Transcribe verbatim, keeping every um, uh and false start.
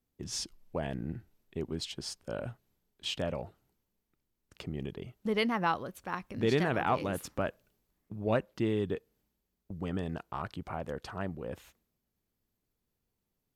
is when it was just the shtetl community. They didn't have outlets back in the They didn't have outlets, days. But what did women occupy their time with